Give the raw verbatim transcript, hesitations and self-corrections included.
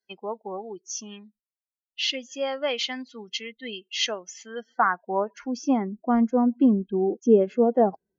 美国国务卿。世界卫生组织对手撕法国出现冠状病毒解说的